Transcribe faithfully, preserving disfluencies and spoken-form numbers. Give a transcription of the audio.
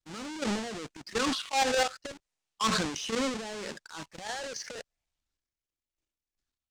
Moandei mei de petroolsfearljochten organisearje wy in agraryske